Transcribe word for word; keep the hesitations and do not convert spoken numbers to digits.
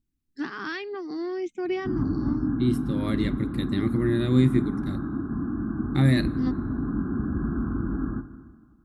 Ay, no, historia no. Historia, porque tenemos que poner algo de dificultad. A ver, No.